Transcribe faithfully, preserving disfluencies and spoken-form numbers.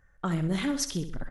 I am the housekeeper.